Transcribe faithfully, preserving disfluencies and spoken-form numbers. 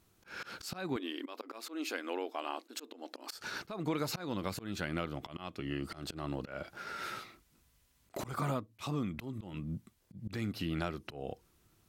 最後にまたガソリン車に乗ろうかなってちょっと思ってます。多分これが最後のガソリン車になるのかなという感じなので、これから多分どんどん電気になると